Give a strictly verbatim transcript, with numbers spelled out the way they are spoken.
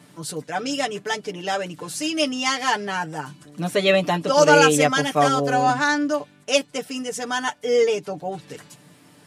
Nosotras, amiga, ni planche, ni lave, ni cocine, ni haga nada. No se lleven tanto por ella, por favor. Toda la semana he estado trabajando. Este fin de semana le tocó a usted.